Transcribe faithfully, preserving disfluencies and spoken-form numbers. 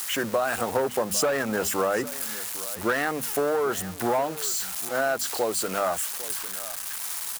Should by, I hope I'm saying this right. Grand Fours Bronx, that's close enough.